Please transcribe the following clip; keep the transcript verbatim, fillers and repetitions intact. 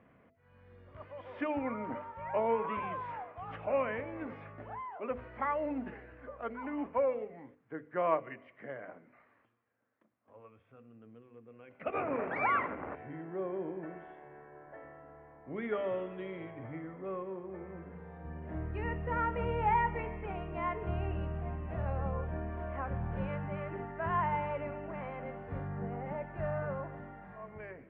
Soon all these toys will have found a new home. The garbage can. All of a sudden in the middle of the night, kaboom! Heroes. We all need heroes. You taught me everything I need to know. How to stand and fight and when it's just let go. Only